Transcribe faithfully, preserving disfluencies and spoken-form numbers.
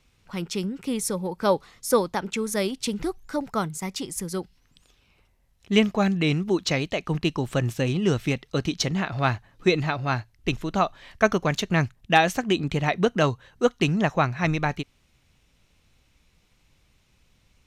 hành chính khi sổ hộ khẩu, sổ tạm trú giấy chính thức không còn giá trị sử dụng. Liên quan đến vụ cháy tại công ty cổ phần giấy Lửa Việt ở thị trấn Hạ Hòa, huyện Hạ Hòa, tỉnh Phú Thọ, các cơ quan chức năng đã xác định thiệt hại bước đầu ước tính là khoảng hai mươi ba tỷ.